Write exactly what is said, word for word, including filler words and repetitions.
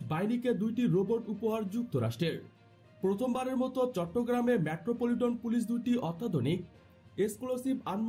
বাইরিকে দুইটি রোবট উপহার যুক্তরাষ্ট্রের। প্রথমবারের মতো চট্টগ্রামে মেট্রোপলিটন পুলিশ দুটি অত্যাধুনিক এক্সক্লুসিভ